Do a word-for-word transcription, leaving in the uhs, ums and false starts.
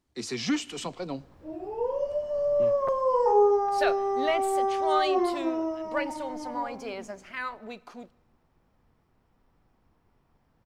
Et c'est juste son prénom. So, let's try to brainstorm some ideas as how we could